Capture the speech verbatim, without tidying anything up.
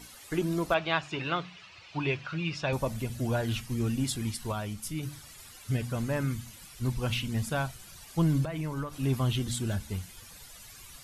Plume nous pas assez lent pour l'écrit, ça yo pas bien courage pour yo lire sur l'histoire Haïti, mais quand même nous prenons ça pour nous bailler l'autre l'évangile sur la terre.